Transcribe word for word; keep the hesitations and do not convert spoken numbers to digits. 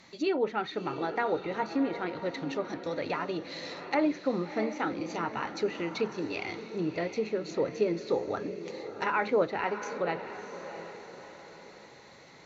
业务上是忙了，但我觉得他心理上也会承受很多的压力。Alex 跟我们分享一下吧，就是这几年你的这些所见所闻，而且我这 Alex 出来